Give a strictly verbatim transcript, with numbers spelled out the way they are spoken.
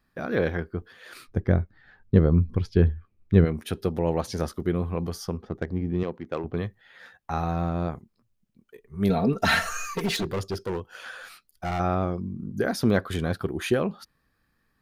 Ja neviem, ako taká, neviem, proste neviem, čo to bolo vlastne za skupinu, lebo som sa tak nikdy neopýtal úplne. A Milan, išli proste spolu. A ja som akože najskôr ušiel